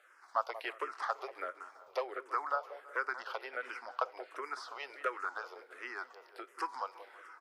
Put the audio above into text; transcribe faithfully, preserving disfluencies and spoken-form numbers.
معناتها كي قلت حددنا دور الدولة، هذا اللي يخلينا نجم نقدموا بتونس وين الدولة لازم هي تضمن